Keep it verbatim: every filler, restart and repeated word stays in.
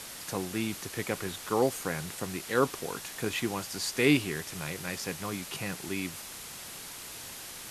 to leave to pick up his girlfriend from the airport because she wants to stay here tonight. And I said, no, you can't leave